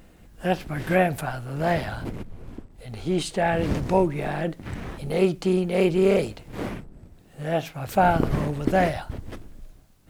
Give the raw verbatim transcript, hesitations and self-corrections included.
That's my grandfather there. And he started the boatyard in eighteen eighty-eight. And that's my father over there.